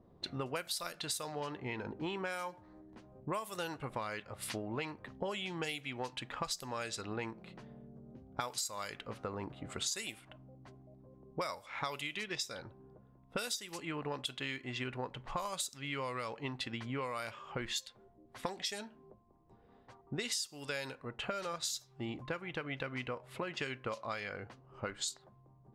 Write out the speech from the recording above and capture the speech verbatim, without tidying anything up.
the website to someone in an email rather than provide a full link, or you maybe want to customize a link outside of the link you've received. Well, how do you do this then? Firstly, what you would want to do is you would want to pass the U R L into the U R I host function. This will then return us the w w w dot flojo dot i o host.